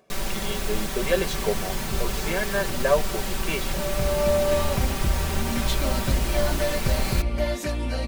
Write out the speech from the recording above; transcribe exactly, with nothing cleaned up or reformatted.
de editoriales como Oceana Law Publication.